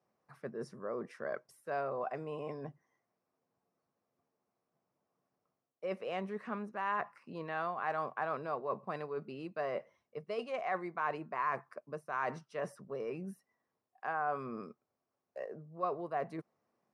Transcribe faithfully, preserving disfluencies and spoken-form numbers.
for this road trip. So, I mean, if Andrew comes back, you know, I don't, I don't know at what point it would be, but if they get everybody back besides just Wiggs, um, what will that do?